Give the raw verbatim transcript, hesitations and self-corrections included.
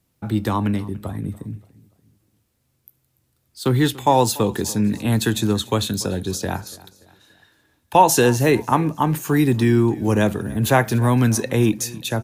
be dominated by anything. So here's Paul's focus in answer to those questions that I just asked. Paul says, hey, I'm I'm free to do whatever. In fact, in Romans eight, chapter